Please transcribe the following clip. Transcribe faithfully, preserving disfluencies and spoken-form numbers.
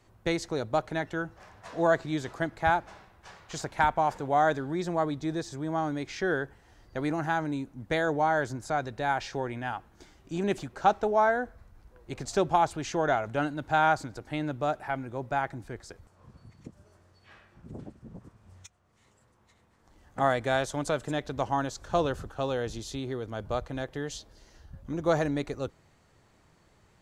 basically a butt connector, or I could use a crimp cap, just a cap off the wire. The reason why we do this is we want to make sure that we don't have any bare wires inside the dash shorting out. Even if you cut the wire, it could still possibly short out. I've done it in the past and it's a pain in the butt having to go back and fix it. Alright guys, so once I've connected the harness color for color, as you see here with my butt connectors, I'm going to go ahead and make it look